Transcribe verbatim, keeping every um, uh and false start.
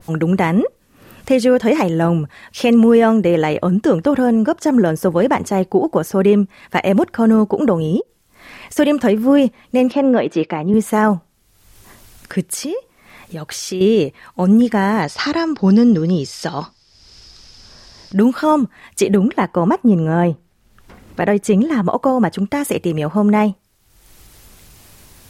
đúng đắn. Taeju thấy hài lòng, khen Moo-young để lại ấn tượng tốt hơn gấp trăm lần so với bạn trai cũ của So-rim và em út Konu cũng đồng ý. So-rim thấy vui nên khen ngợi chị cả như sau. 그치? 역시 언니가 사람 보는 눈이 있어. Đúng không? Chị đúng là có mắt nhìn người. Và đây chính là mẫu câu mà chúng ta sẽ tìm hiểu hôm nay.